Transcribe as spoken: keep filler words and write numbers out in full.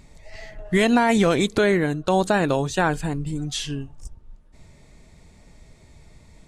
原来有一堆人都在楼下餐厅吃